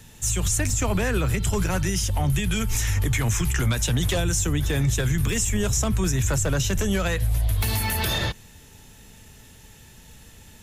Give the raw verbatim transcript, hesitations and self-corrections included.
Sur Celles-sur-Belle, rétrogradé en D deux. Et puis en foot, le match amical ce week-end qui a vu Bressuire s'imposer face à la Châtaigneraie.